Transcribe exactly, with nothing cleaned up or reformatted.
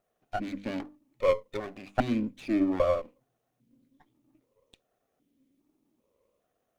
do you think that it would be fair to uh,